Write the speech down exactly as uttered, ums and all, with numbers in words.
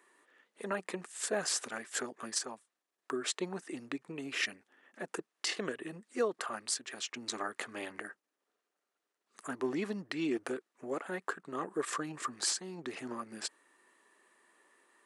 and I confess that I felt myself bursting with indignation at the timid and ill-timed suggestions of our commander. I believe indeed that what I could not refrain from saying to him on this